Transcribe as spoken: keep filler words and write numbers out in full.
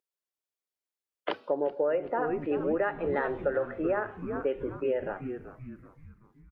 Como poeta figura en la antología "De tu tierra".